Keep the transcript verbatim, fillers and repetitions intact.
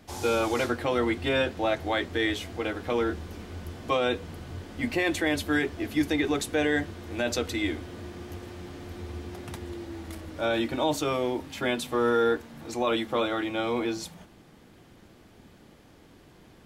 the whatever color we get, black, white, beige, whatever color, but you can transfer it if you think it looks better, and that's up to you. Uh, you can also transfer, as a lot of you probably already know, is